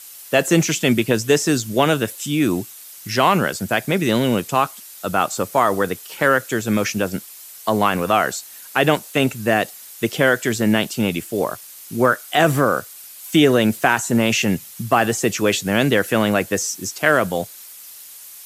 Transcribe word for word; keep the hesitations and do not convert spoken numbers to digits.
That's interesting because this is one of the few genres, in fact, maybe the only one we've talked about so far, where the character's emotion doesn't align with ours. I don't think that the characters in nineteen eighty-four were ever feeling fascination by the situation they're in. They're feeling like this is terrible.